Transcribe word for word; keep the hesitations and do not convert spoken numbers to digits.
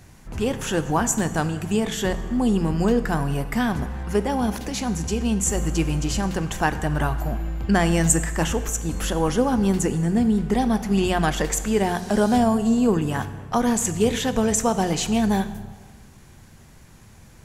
Pierwszy własny tomik wierszy Moim mulką je kam wydała w tysiąc dziewięćset dziewięćdziesiątym czwartym roku. Na język kaszubski przełożyła między innymi dramat Williama Szekspira Romeo i Julia oraz wiersze Bolesława Leśmiana